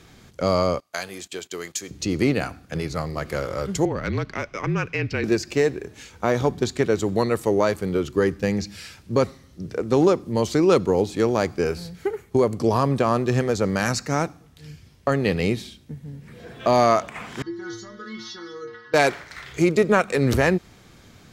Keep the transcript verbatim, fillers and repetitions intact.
Uh, and he's just doing T V now, and he's on like a, a tour. And look, I, I'm not anti this kid. I hope this kid has a wonderful life and does great things. But the lib mostly liberals, you'll like this, mm-hmm. who have glommed onto him as a mascot are ninnies. Mm-hmm. uh, because somebody showed that he did not invent